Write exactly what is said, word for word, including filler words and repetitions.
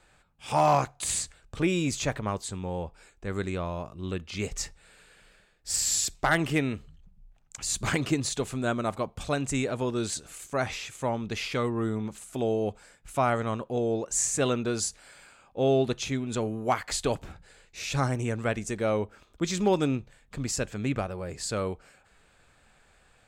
hot. Please check them out some more. They really are legit. Spanking, spanking stuff from them, and I've got plenty of others fresh from the showroom floor, firing on all cylinders. All the tunes are waxed up, shiny and ready to go, which is more than can be said for me, by the way. So